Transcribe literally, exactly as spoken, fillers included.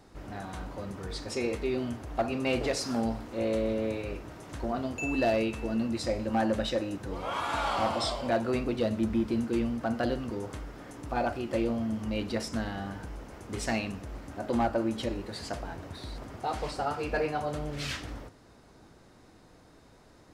na Converse. Kasi ito yung pag i-medyas mo, eh, kung anong kulay, kung anong design, lumalabas siya rito. Tapos ang gagawin ko dyan, bibitin ko yung pantalon ko para kita yung medyas na design na tumatawid siya rito sa sapatos. Tapos nakakita rin ako nung